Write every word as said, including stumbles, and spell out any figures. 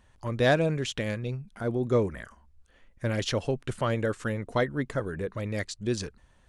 On that understanding I will go now, and I shall hope to find our friend quite recovered at my next visit.